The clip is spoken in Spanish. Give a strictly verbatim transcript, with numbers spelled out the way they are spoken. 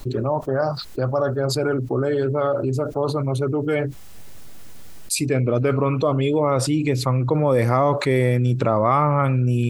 que no, que ya, ya para qué hacer el cole y esa, y esas cosas, no sé tú qué, si tendrás de pronto amigos así que son como dejados que ni trabajan ni,